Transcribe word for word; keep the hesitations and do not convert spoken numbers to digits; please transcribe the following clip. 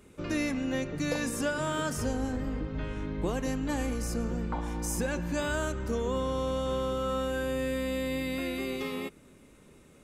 Tim này cứ gió rơi qua đêm nay rồi sẽ khác thôi.